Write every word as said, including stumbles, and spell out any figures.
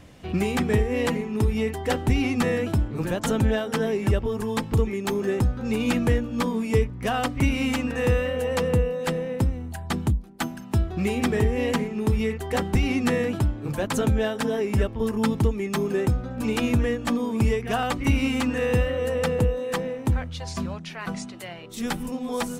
Nimeni nu e ca tine, în viața mea i-a apărut o minune. Nimeni nu e ca tine. Nimeni nu e ca tine, în viața mea i-a apărut o minune. Nimeni nu e ca tine. Purchase your tracks today. Ce frumos